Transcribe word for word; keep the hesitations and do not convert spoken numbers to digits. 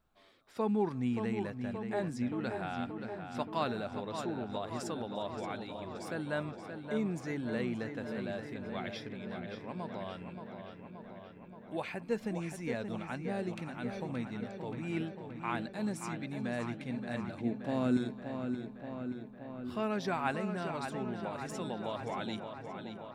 فمرني ليلة أنزل لها. فقال له رسول الله صلى الله عليه وسلم: انزل ليلة ثلاث وعشرين من رمضان. وحدثني زياد عن مالك عن حميد الطويل عن أنس بن مالك أنه قال: خرج علينا رسول الله صلى الله عليه وسلم